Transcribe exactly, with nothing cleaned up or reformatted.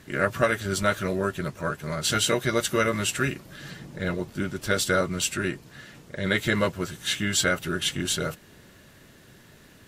Our product is not going to work in a parking lot. So I said, okay, let's go out on the street, and we'll do the test out in the street. And they came up with excuse after excuse after.